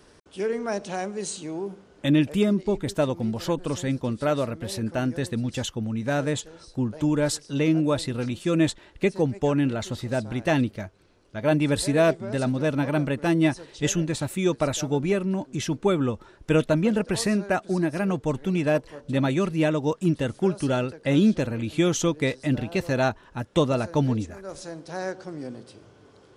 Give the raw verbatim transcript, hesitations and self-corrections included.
En el tiempo que he estado con vosotros he encontrado a representantes de muchas comunidades, culturas, lenguas y religiones que componen la sociedad británica. La gran diversidad de la moderna Gran Bretaña es un desafío para su gobierno y su pueblo, pero también representa una gran oportunidad de mayor diálogo intercultural e interreligioso que enriquecerá a toda la comunidad.